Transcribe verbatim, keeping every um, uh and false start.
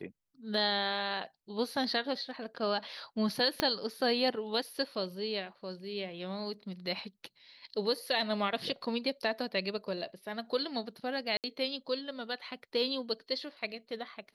ده بص انا مش عارفه اشرح لك. هو مسلسل قصير بس فظيع فظيع يموت من الضحك. بص انا ما اعرفش الكوميديا بتاعته هتعجبك ولا لا، بس انا كل ما بتفرج عليه تاني كل ما بضحك تاني وبكتشف حاجات تضحك